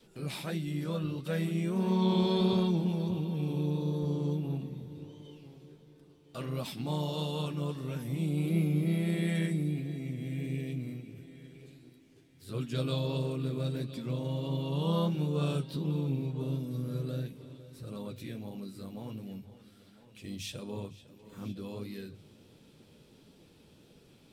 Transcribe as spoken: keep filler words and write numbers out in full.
الحي القيوم الرحمن الرحيم ذو الجلال والإكرام وأتوب إليه. صلواتی امام زمانمون که این شباب هم دعای